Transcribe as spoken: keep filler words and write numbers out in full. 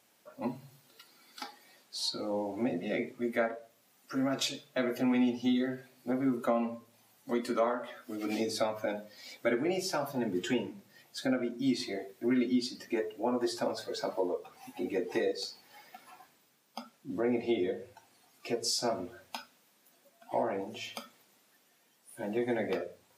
So maybe I, we got pretty much everything we need here. Maybe we've gone way too dark. We would need something, but if we need something in between, it's going to be easier, really easy to get one of these stones. For example, look, you can get this, bring it here, get some orange, and you're going to get